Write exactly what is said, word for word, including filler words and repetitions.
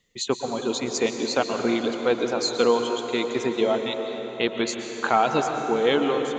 Visto como esos incendios tan horribles, pues desastrosos que, que se llevan eh, eh, pues casas, pueblos,